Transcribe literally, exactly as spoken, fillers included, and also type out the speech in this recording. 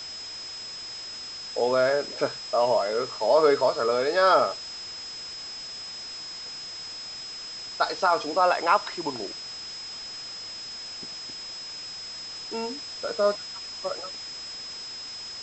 Ok, tao hỏi khó, hơi khó trả lời đấy nhá. Tại sao chúng ta lại ngáp khi buồn ngủ? Ừ, tại sao chúng ta lại ngáp?